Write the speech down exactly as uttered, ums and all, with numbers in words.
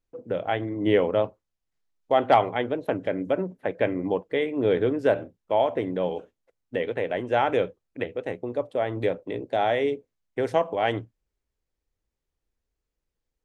giúp đỡ anh nhiều đâu. Quan trọng anh vẫn phần cần vẫn phải cần một cái người hướng dẫn có trình độ để có thể đánh giá được, để có thể cung cấp cho anh được những cái thiếu sót của anh.